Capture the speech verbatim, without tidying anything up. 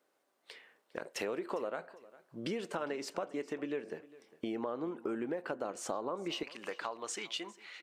Yani teorik olarak bir tane ispat yetebilirdi. İmanın ölüme kadar sağlam bir şekilde kalması için